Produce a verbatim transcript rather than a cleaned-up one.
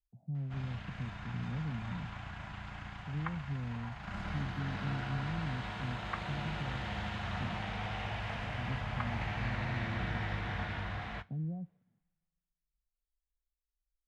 how we are supposed to be living here. We are here to be engineers and incredible stuff. And yes,